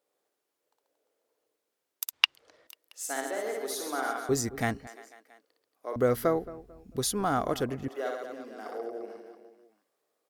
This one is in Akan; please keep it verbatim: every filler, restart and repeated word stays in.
Sunday bosom a ozikan. Obrefew bosom a otododo bia na wo.